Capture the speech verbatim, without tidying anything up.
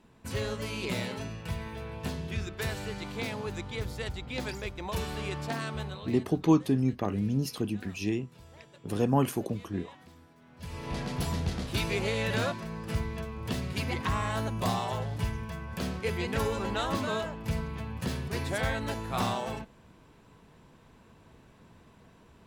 till the end. Do the best that you can with the gifts that you're given. Make the most of your time in the... Les propos tenus par le ministre du Budget, vraiment il faut conclure. Keep your head up, keep your eye on the ball. If you know the number, return the call.